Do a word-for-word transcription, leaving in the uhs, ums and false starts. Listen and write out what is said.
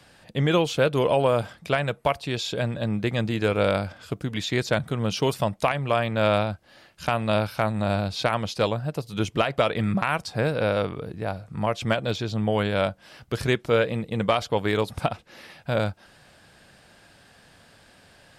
Inmiddels, hè, door alle kleine partjes en, en dingen die er uh, gepubliceerd zijn, kunnen we een soort van timeline uh, gaan, uh, gaan uh, samenstellen. Hè, dat er dus blijkbaar in maart, hè, uh, ja, March Madness is een mooi uh, begrip uh, in, in de basketbalwereld, maar... Uh,